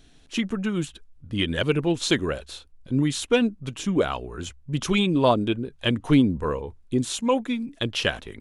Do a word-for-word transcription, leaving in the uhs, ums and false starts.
She produced The Inevitable Cigarettes, and we spent the two hours between London and Queenborough in smoking and chatting.